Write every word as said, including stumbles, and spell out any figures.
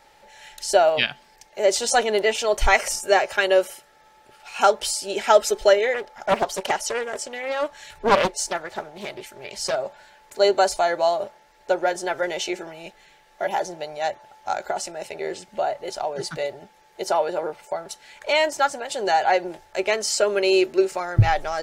So yeah. It's just like an additional text that kind of helps helps the player, or helps the caster in that scenario, where it's never come in handy for me. So, Blade Blast Fireball, the red's never an issue for me, or it hasn't been yet, uh, crossing my fingers, but it's always been, it's always overperformed. And not to mention that I'm against so many blue farm ad nauseam